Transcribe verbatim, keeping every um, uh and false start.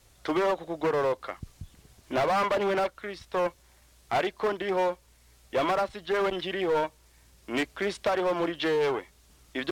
tubeho kukugororoka. Nabambanywe na Kristo ariko ndiho, yamara si jewe njiriho, ni Kristo ariho muri jewe.